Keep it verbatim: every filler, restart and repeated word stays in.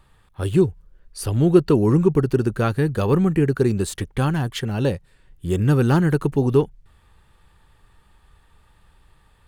ஐயோ! சமூகத்த ஒழுங்குபடுத்தறதுக்காக கவர்மெண்ட் எடுக்கற இந்த ஸ்ட்ரிக்ட்டான ஆக்ஷனால என்னவெல்லாம் நடக்கப் போகுதோ!